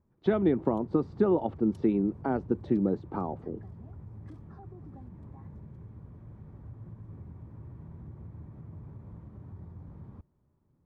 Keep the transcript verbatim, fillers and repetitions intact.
Germany and France are still often seen as the two most powerful.